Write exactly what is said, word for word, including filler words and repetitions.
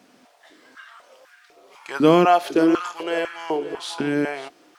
گدا رفته به خونه امام حسین،